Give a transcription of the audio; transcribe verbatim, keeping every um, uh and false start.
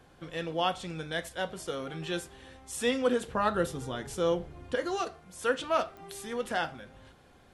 in watching the next episode and just seeing what his progress was like. So take a look, search him up, see what's happening.